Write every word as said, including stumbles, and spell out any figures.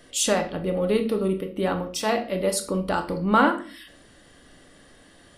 c'è, l'abbiamo detto, lo ripetiamo, c'è ed è scontato, ma